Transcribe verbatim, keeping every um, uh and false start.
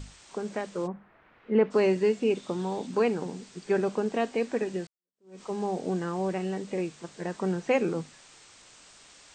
contrató, le puedes decir como, bueno, yo lo contraté, pero yo tuve como una hora en la entrevista para conocerlo.